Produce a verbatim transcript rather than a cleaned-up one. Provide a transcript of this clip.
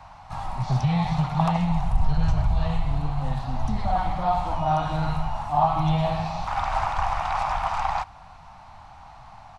Again, McLean, Jimmy McLean, who is the Chief Agricultural Advisor, R B S.